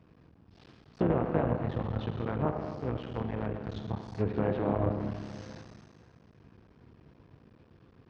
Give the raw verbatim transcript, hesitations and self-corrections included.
それでは佐山選手のお話を伺います。よろしくお願いいたします。よろしくお願いします。